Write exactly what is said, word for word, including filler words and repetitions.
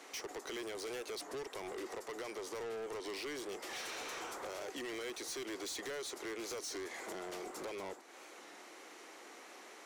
поколения занятия спортом и пропаганда здорового образа жизни. Именно эти цели достигаются при реализации данного